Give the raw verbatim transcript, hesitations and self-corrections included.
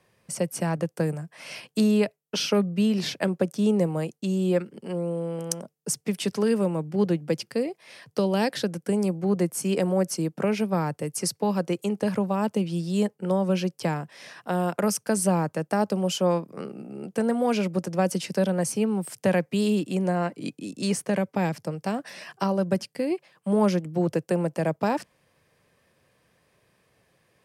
ця дитина. І що більш емпатійними і м, співчутливими будуть батьки, то легше дитині буде ці емоції проживати, ці спогади інтегрувати в її нове життя, е, розказати, та, тому що ти не можеш бути двадцять чотири на сім в терапії і, на, і, і з терапевтом, та? Але батьки можуть бути тими терапевтами,